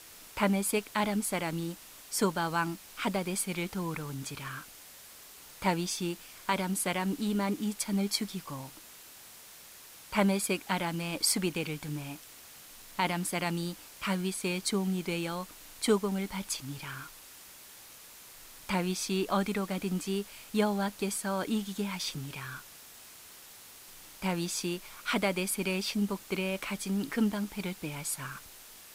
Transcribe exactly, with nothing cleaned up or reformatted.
다메섹 아람 사람이 소바 왕 하다데셀을 도우러 온지라. 다윗이 아람 사람 이만 이천을 죽이고 다메섹 아람에 수비대를 두매 아람 사람이 다윗의 종이 되어 조공을 바치니라. 다윗이 어디로 가든지 여호와께서 이기게 하시니라. 다윗이 하다데셀의 신복들의 가진 금방패를 빼앗아